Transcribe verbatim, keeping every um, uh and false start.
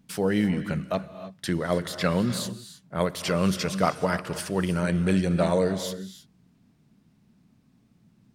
for you. You can up to Alex Jones. Alex Jones just got whacked with forty-nine million dollars